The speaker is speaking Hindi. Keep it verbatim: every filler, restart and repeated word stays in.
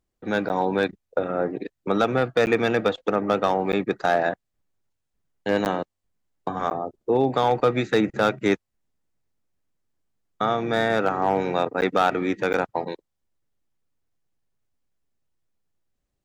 मैं गांव में अ, मतलब मैं पहले मैंने बचपन अपना गांव में ही बिताया है है ना। हाँ, तो गांव का भी सही था खेत। हाँ, मैं रहा हूँगा भाई, बारहवीं तक रहा हूँ।